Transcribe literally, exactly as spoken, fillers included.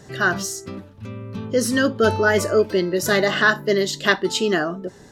cuffs. His notebook lies open beside a half-finished cappuccino.